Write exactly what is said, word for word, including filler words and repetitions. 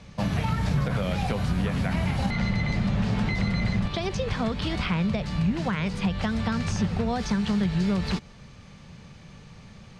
这个就职宴这样。转个镜头 ，Q 弹的鱼丸才刚刚起锅，江中的鱼肉组。